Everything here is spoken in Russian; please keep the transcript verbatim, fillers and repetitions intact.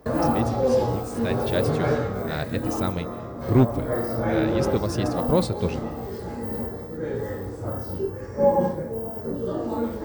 успеть стать частью а, этой самой группы. А, если у вас есть вопросы, тоже